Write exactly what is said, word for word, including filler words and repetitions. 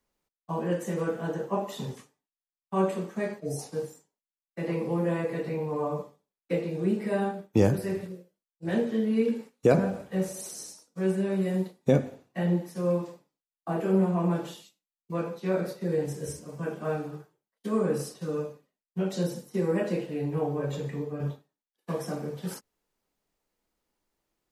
or let's say what are the options, how to practice with getting older, getting more, getting weaker, yeah. physically, mentally, yeah. not as resilient. Yeah. And so I don't know how much, what your experience is, but I'm curious to not just theoretically know what to do, but for example, just